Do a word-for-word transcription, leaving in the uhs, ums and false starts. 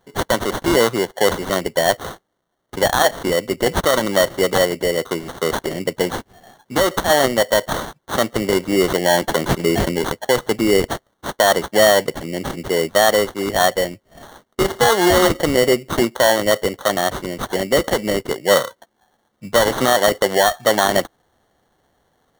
Spencer Steele, who of course is going to get back to the outfield. The good start in the left field the other day, that's what he was supposed to do, but there's no telling that that's something they view as a long-term solution. There's supposed to be a status guard, but you mentioned Jerry Batters, who had him. If they're really committed to calling up Encarnacion and Stone, they could make it work. But it's not like the, the lineup